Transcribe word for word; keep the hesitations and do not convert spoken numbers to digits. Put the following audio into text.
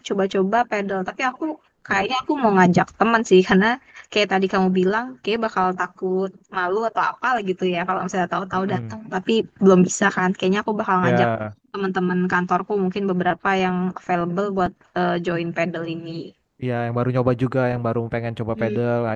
coba-coba pedal, tapi aku kayaknya aku mau ngajak teman sih, karena kayak tadi kamu bilang kayak bakal takut malu atau apa gitu ya kalau misalnya tahu-tahu Mm-mm. datang, tapi belum bisa kan. Kayaknya aku bakal ngajak Ya, teman-teman kantorku mungkin beberapa yang available buat eh, join pedal ini. ya yang baru nyoba juga, yang baru pengen coba Hmm. pedal.